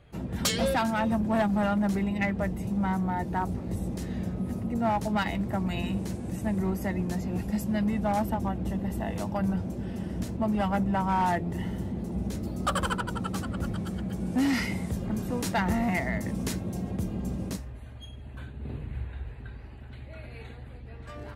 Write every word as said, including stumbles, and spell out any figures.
Isang alam ko lang palang nabiling iPad si mama. Tapos, ginawa kumain kami. Tapos nag-grocery na sila. Tapos nandito ako sa kotse kasi ayoko na maglakad-lakad. I'm so tired.